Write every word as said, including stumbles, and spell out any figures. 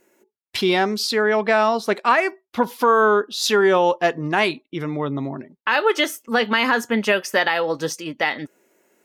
P M cereal gals. Like, I prefer cereal at night even more than the morning. I would just, like, my husband jokes that I will just eat that and